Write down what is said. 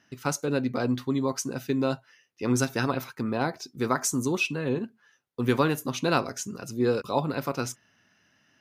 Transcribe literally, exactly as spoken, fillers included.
Fassbender, die beiden Tonyboxen-Erfinder, die haben gesagt, wir haben einfach gemerkt, wir wachsen so schnell und wir wollen jetzt noch schneller wachsen. Also wir brauchen einfach das